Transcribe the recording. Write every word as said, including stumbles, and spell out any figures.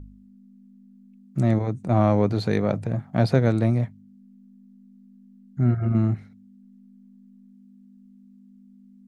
नहीं वो, हाँ वो तो सही बात है, ऐसा कर लेंगे। हम्म।